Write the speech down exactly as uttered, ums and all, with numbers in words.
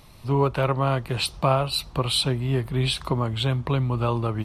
Dur a terme aquest pas per seguir a Crist com a exemple i model de vida.